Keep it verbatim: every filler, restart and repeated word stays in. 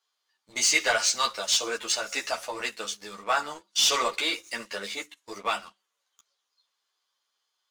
Visita las notas sobre tus artistas favoritos de Urbano solo aquí en Telehit Urbano.